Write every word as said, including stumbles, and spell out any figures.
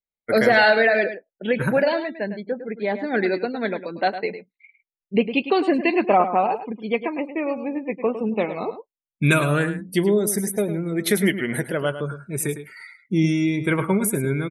O sea, a ver, a ver, recuérdame tantito porque ya se me olvidó cuando me lo contaste. ¿De qué call center te trabajabas? Porque ya cambiaste dos veces de call center, ¿no? No, llevo, solo estaba en uno. De hecho, es mi primer trabajo ese. Y trabajamos en uno